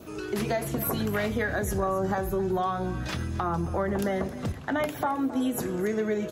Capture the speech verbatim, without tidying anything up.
If you guys can see right here as well, it has the long um, ornament. And I found these really, really